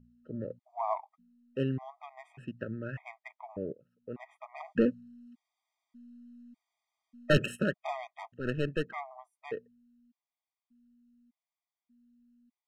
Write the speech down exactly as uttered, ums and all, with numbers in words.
como, wow, el mundo necesita más gente como vos, honestamente. Exactamente, por gente como usted.